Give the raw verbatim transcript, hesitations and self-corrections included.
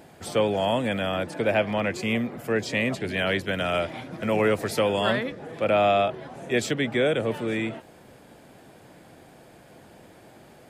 So long, and uh, it's good to have him on our team for a change because, you know, he's been uh, an Oriole for so long. Right. But uh, yeah, it should be good. Hopefully